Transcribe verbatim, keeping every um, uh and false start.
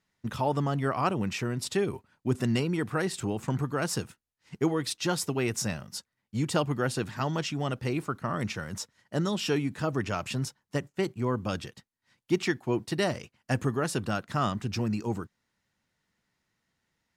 And call them on your auto insurance too with the Name Your Price tool from Progressive. It works just the way it sounds. You tell Progressive how much you want to pay for car insurance, and they'll show you coverage options that fit your budget. Get your quote today at progressive dot com to join the over